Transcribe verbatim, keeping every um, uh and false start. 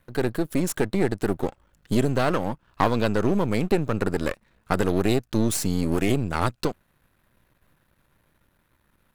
பார்க்கறதுக்கு ஃபீஸ் கட்டி எடுத்திருக்கோம். இருந்தாலும் அவங்க அந்த ரூமை மெயின்டைன் பண்றது இல்ல. அதுல ஒரே தூசி, ஒரே நாத்தம்.